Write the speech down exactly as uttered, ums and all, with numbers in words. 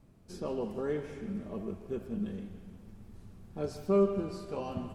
Celebration of Epiphany has focused on